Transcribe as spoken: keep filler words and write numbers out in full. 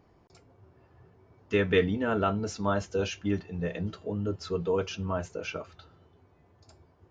Der Berliner Landesmeister spielt in der Endrunde zur Deutschen Meisterschaft.